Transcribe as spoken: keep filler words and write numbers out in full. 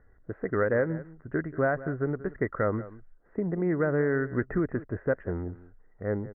The cigarette ends, the dirty glasses, and the biscuit crumbs seem to me rather gratuitous deceptions, and